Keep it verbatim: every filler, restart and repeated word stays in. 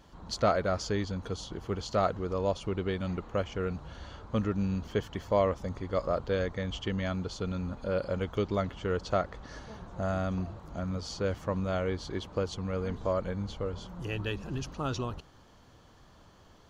started our season, because if we'd have started with a loss, we'd have been under pressure. And one hundred fifty-four I think he got that day against Jimmy Anderson, and, uh, and a good Lancashire attack. Um, and as I say, from there he's, he's played some really important innings for us. Yeah, indeed, and it's players like